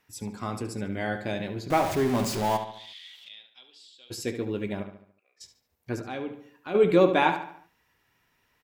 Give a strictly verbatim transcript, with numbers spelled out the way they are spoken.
some concerts in America, and it was about three months long. And I was so sick of living out of because I would I would go back